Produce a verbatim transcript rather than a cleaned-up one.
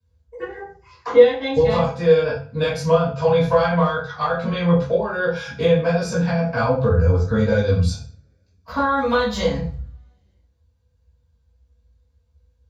Yeah, thanks, We'll guys. talk to you next month. Tony Frymark, our community reporter in Medicine Hat, Alberta, with great items. Curmudgeon.